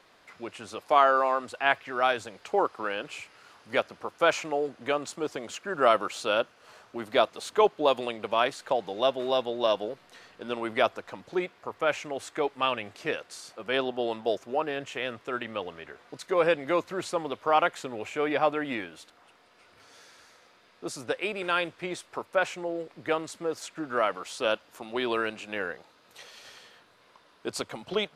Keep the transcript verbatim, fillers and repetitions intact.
which is a firearms accurizing torque wrench. We've got the professional gunsmithing screwdriver set. We've got the scope leveling device called the Level Level Level. And then we've got the complete professional scope mounting kits available in both one inch and thirty millimeter. Let's go ahead and go through some of the products and we'll show you how they're used. This is the eighty-nine piece professional gunsmith screwdriver set from Wheeler Engineering. It's a complete